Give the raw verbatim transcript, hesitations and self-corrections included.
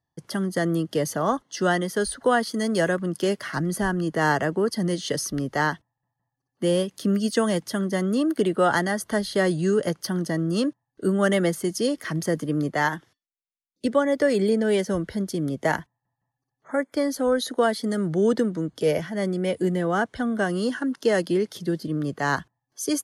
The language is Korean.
애청자님께서 주 안에서 수고하시는 여러분께 감사합니다 라고 전해주셨습니다. 네, 김기종 애청자님 그리고 아나스타시아 유 애청자님 응원의 메시지 감사드립니다. 이번에도 일리노이에서 온 편지입니다. 헐텐서울 수고하시는 모든 분께 하나님의 은혜와 평강이 함께하길 기도드립니다. 시스터